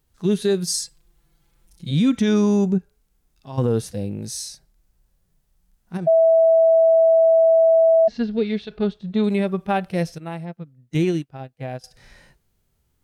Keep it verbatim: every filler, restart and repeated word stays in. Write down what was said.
exclusives, YouTube, all those things. I'm This is what you're supposed to do when you have a podcast, and I have a daily podcast